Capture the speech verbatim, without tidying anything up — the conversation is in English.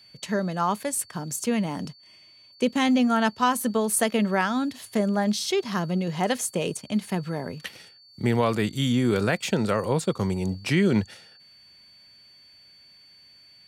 Her term in office comes to an end. Depending on a possible second round, Finland should have a new head of state in February. Meanwhile, the E U elections are also coming in June.